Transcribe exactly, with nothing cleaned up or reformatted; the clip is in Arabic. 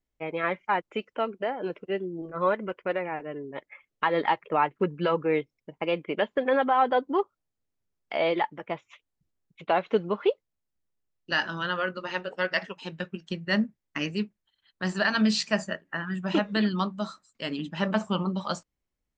يعني عارفة على التيك توك ده أنا طول النهار بتفرج على ال... على الأكل وعلى الفود بلوجرز والحاجات دي، بس إن أنا بقعد أطبخ آه لا بكسل. انت بتعرفي تطبخي؟ لا، هو انا برضو بحب اتفرج اكل وبحب اكل جدا عادي. بس بقى انا مش كسل، انا مش بحب المطبخ، يعني مش بحب ادخل المطبخ اصلا.